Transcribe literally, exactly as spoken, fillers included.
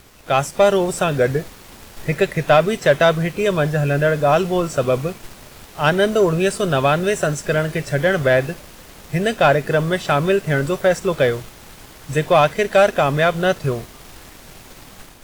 Kasparov सां गॾु हिक ख़िताबी चटाभेटीअ मंझि हलंदड़ ॻाल्हि ॿोल सबबि आनंद उणिवीह सौ नवानवे संस्करण खे छॾण बैदि हिन कार्यक्रम में शामिल थियण जो फ़ैसिलो कयो, जेको आख़िरकार कामयाब न थियो।